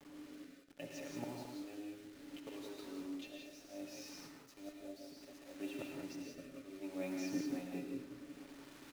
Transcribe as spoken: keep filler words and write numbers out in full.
Except most of them goes to chastise Singapore's average of mistakes, including ranks behind it.